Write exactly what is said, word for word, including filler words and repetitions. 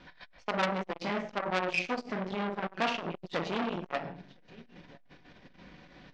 Sobotnie zwycięstwa było już szóstym triumfem Kaszub w trzeciej lidze.